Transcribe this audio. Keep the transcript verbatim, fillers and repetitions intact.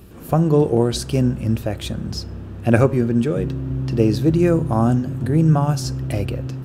fungal or skin infections. And I hope you have enjoyed today's video on green moss agate.